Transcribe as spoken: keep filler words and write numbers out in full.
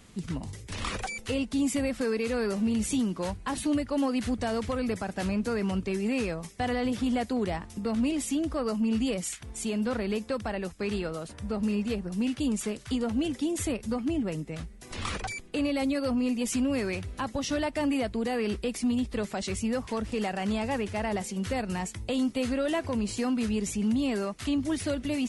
El quince de febrero de dos mil cinco, asume como diputado por el departamento de Montevideo para la legislatura dos mil cinco a dos mil diez, siendo reelecto para los periodos dos mil diez a dos mil quince y dos mil quince a dos mil veinte. En el año dos mil diecinueve, apoyó la candidatura del exministro fallecido Jorge Larrañaga de cara a las internas e integró la comisión Vivir Sin Miedo, que impulsó el plebiscito